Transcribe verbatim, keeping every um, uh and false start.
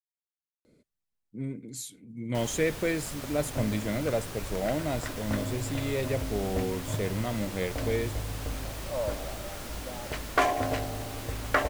Mm, s- No sé pues las condiciones de las personas, o no sé si ella por ser una mujer pues